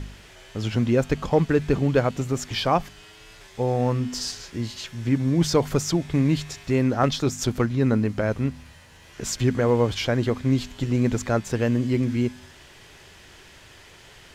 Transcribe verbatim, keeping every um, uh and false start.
Also schon die erste komplette Runde hat es das geschafft. Und ich muss auch versuchen, nicht den Anschluss zu verlieren an den beiden. Es wird mir aber wahrscheinlich auch nicht gelingen, das ganze Rennen irgendwie